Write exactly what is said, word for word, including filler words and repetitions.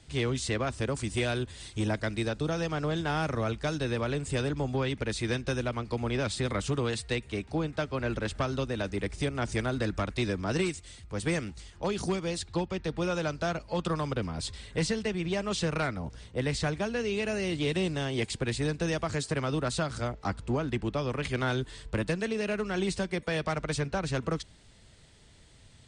que hoy se va a hacer oficial, y la candidatura de Manuel Naharro, alcalde de Valencia del Monbuey, presidente de la Mancomunidad Sierra Suroeste, que cuenta con el respaldo de la Dirección Nacional del partido en Madrid. Pues bien, hoy jueves COPE te puede adelantar otro nombre más. Es el de Viviano Serrano, el exalcalde de Higuera de Llerena y expresidente de APAG Extremadura Saja, actual diputado regional, pretende liderar una lista que para presentarse al próximo